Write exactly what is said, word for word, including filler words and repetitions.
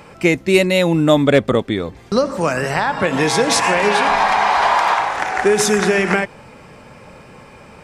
que tiene un nombre propio. Look what happened. Is this crazy? This is a